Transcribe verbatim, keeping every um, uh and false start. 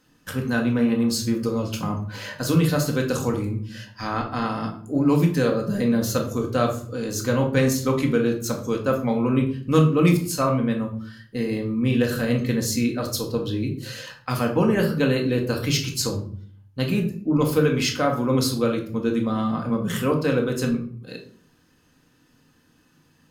איך מתנהלים העניינים סביב דונלד טראמפ. אז הוא נכנס לבית החולים, הוא לא ויתר עדיין על סמכויותיו, סגנו פנס לא קיבל את סמכויותיו, כלומר הוא לא נבצר ממנו מלכהן כנשיא ארצות הברית, אבל בואו נלך לתרחיש קיצון. נגיד הוא נופל למשכב והוא לא מסוגל להתמודד עם הבחירות האלה, בעצם